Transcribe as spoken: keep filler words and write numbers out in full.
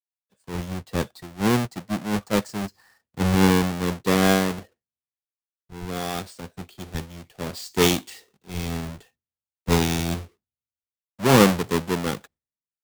for U T E P to win, to beat North Texas. And then my dad lost. I think he had Utah State, and they won, but they did not